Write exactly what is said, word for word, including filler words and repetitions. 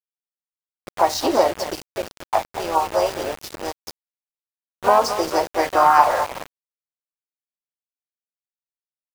Where she lived to be fifty-five, the old lady, she lived mostly with her daughter.